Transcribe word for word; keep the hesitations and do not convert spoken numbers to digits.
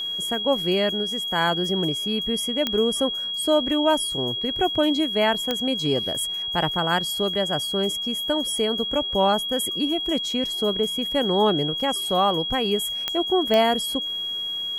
Governos, estados e municípios se debruçam sobre o assunto e propõem diversas medidas para falar sobre as ações que estão sendo propostas e refletir sobre esse fenômeno que assola o país. Eu converso